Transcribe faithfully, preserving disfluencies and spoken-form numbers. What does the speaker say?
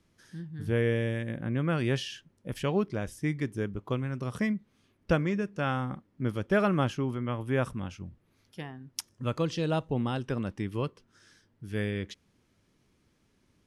ואני אומר, יש אפשרות להשיג את זה בכל מיני דרכים, תמיד אתה מוותר על משהו ומרוויח משהו. כן. והכל שאלה פה, מה האלטרנטיבות? וכש...